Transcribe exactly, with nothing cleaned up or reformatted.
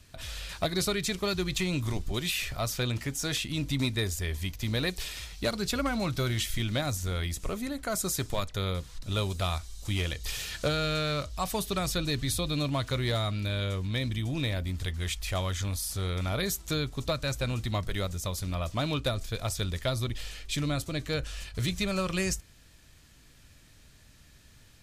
Agresorii circulă de obicei în grupuri, astfel încât să-și intimideze victimele, iar de cele mai multe ori își filmează isprăvile ca să se poată lăuda cu ele. A fost un astfel de episod în urma căruia membrii uneia dintre găști au ajuns în arest. Cu toate astea, în ultima perioadă s-au semnalat mai multe astfel de cazuri și lumea spune că victimelor le este